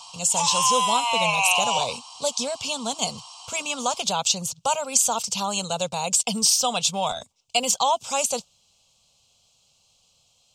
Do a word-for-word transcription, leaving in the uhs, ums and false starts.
essentials you'll want for your next getaway, like European linen, premium luggage options, buttery soft Italian leather bags, and so much more. And is all priced at